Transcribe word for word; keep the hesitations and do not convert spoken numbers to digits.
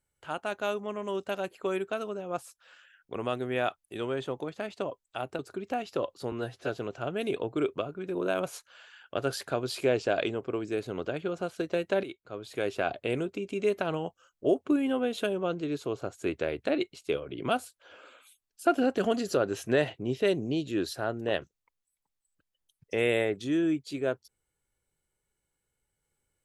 戦う者の歌が聞こえるかでございます。この番組は、イノベーションを起こしたい人、新たを作りたい人、そんな人たちのために送る番組でございます。私、株式会社イノプロビゼーションの代表をさせていただいたり、株式会社 エヌティーティー データのオープンイノベーションエヴァンジェリストをさせていただいたりしております。さてさて、本日はですね、にせんにじゅうさんねん、えー、じゅういちがつ